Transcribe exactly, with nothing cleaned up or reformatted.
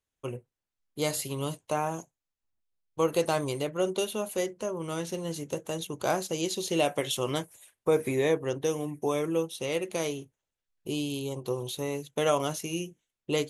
Ole. Y así no está, porque también de pronto eso afecta, uno a veces necesita estar en su casa y eso si la persona pues vive de pronto en un pueblo cerca y, y entonces, pero aún así le